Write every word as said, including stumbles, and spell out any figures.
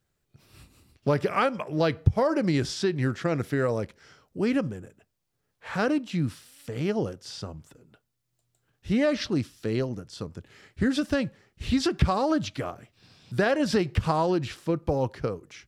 Like, I'm like, part of me is sitting here trying to figure out, like, wait a minute. How did you fail at something? He actually failed at something. Here's the thing. He's a college guy. That is a college football coach.